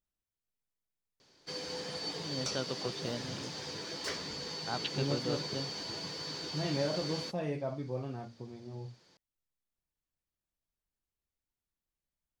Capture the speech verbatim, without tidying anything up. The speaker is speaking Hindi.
ऐसा तो कुछ है नहीं। आपके तो कोई दोस्त मतलब है? नहीं, मेरा तो दोस्त था एक, आप भी बोला ना आपको मैंने वो।